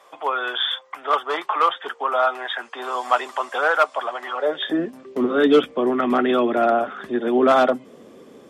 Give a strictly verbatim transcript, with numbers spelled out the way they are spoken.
Pues dos vehículos circulan en sentido Marín-Pontevedra por la avenida Orense, uno de ellos por una maniobra irregular